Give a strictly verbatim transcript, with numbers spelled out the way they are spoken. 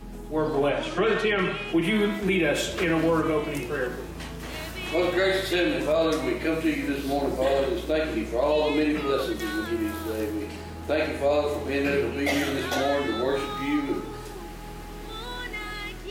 We're blessed. Brother Tim, would you lead us in a word of opening prayer, please? Most gracious Heavenly Father, we come to you this morning, Father, just thanking you for all the many blessings that we give you today. We thank you, Father, for being able to be here this morning to worship you.